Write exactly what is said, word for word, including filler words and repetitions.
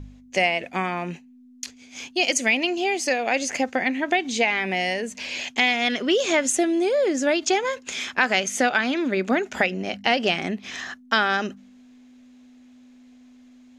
that, um, yeah, it's raining here, so I just kept her in her pajamas. And we have some news, right, Gemma? Okay, so I am reborn pregnant again. Um,